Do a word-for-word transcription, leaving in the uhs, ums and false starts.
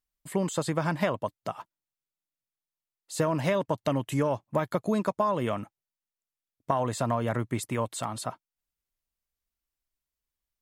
flunssasi vähän helpottaa. Se on helpottanut jo, vaikka kuinka paljon, Pauli sanoi ja rypisti otsaansa.